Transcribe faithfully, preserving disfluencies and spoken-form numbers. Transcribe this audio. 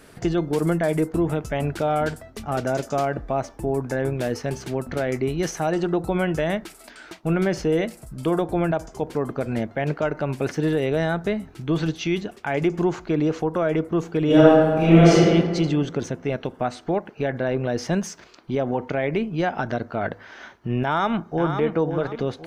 कि जो government ID proof है, पैन कार्ड, आधार card, passport, driving licence, voter ID, ये सारे जो डॉक्यूमेंट हैं उनमें से दो डॉक्यूमेंट आपको अपलोड करने हैं। पैन कार्ड कंपलसरी रहेगा यहाँ पे। दूसरी चीज़ आईडी प्रूफ के लिए, फ़ोटो आईडी प्रूफ के लिए आप इनमें से एक चीज़ यूज़ कर सकते हैं, या तो पासपोर्ट या ड्राइविंग लाइसेंस या वोटर आईडी या आधार कार्ड। नाम और डेट ऑफ बर्थ दोस्तों